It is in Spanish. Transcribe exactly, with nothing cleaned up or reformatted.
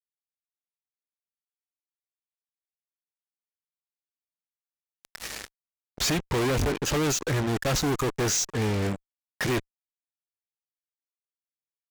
Sí, podría ser. Sabes, en mi caso yo creo que es eh, Creed.